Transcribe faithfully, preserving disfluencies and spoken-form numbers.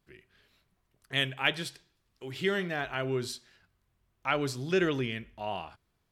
be. And I just, hearing that, I was, I was literally in awe.